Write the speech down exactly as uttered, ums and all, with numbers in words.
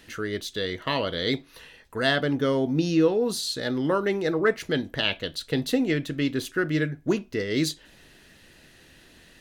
Patriots Day holiday. Grab-and-go meals and learning enrichment packets continue to be distributed weekdays.